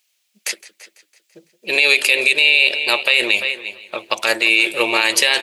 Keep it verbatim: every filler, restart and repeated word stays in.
Ini weekend gini ngapain nih? Apakah di rumah aja